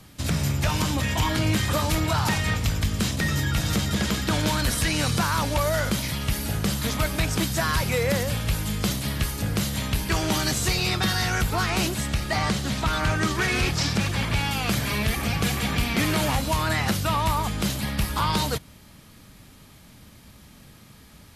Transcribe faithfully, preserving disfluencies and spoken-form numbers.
Don't let my phone grow up. Don't wanna see about work, cause work makes me tired. Don't wanna see about airplanes that are far out of reach. You know I wanna have all, all the